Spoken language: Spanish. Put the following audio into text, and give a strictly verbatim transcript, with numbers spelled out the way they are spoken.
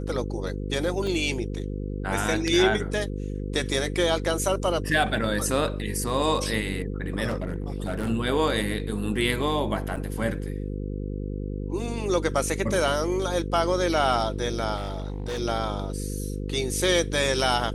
te lo cubren. Tienes un límite. Ah, Ese límite claro. te tienes que alcanzar para... O sea, pero eso, eso eh, primero, para los usuarios nuevos es, es un riesgo bastante fuerte. Mm, lo que pasa es que te dan el pago de la, de la, de las quince, de las